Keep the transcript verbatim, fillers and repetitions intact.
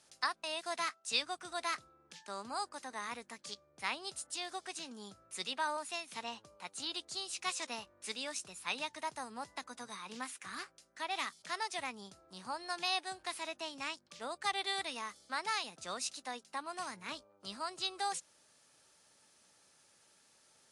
あ、英語だ、中国語だ、と思うことがあるとき、在日中国人に釣り場を汚染され、立ち入り禁止箇所で釣りをして最悪だと思ったことがありますか？彼ら、彼女らに日本の明文化されていないローカルルールやマナーや常識といったものはない。日本人同士